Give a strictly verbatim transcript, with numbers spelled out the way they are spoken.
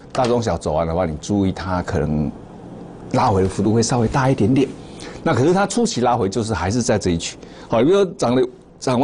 大中小走完的话，你注意它可能拉回的幅度会稍微大一点点。那可是它初期拉回就是还是在这一区。好，比如说涨了。